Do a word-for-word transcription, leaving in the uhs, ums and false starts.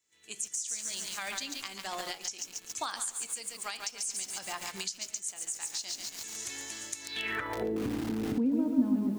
It's extremely encouraging and validating. Plus, it's a great testament of our commitment to satisfaction. We love knowing